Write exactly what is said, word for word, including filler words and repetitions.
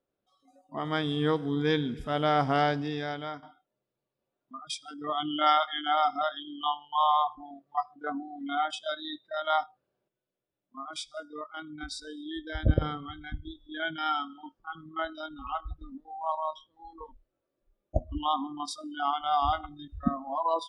ومن يضلل فلا هادي له، وأشهد أن لا إله إلا الله وحده لا شريك له، وأشهد أن سيدنا ونبينا محمدا عبده ورسوله. اللهم صل على عبدك ورسولك